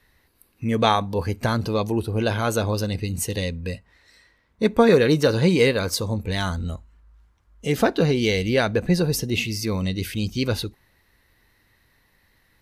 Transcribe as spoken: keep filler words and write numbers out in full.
Mio babbo, che tanto aveva voluto quella casa, cosa ne penserebbe? E poi ho realizzato che ieri era il suo compleanno. E il fatto che ieri abbia preso questa decisione definitiva su